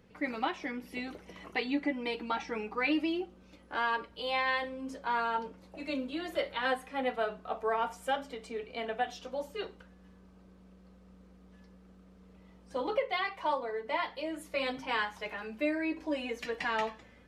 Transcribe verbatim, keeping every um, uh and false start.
cream of mushroom soup, but you can make mushroom gravy, um, and um, you can use it as kind of a, a broth substitute in a vegetable soup. So look at that color. That is fantastic. I'm very pleased with how